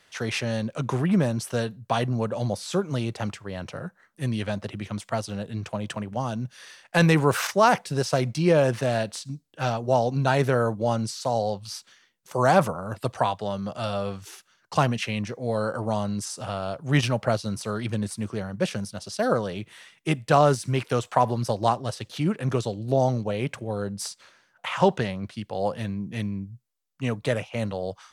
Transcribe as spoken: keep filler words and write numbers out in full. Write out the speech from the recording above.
administration agreements that Biden would almost certainly attempt to re-enter in the event that he becomes president in twenty twenty-one. And they reflect this idea that uh, while neither one solves forever the problem of climate change or Iran's uh, regional presence or even its nuclear ambitions necessarily, it does make those problems a lot less acute and goes a long way towards helping people in, in you know, get a handle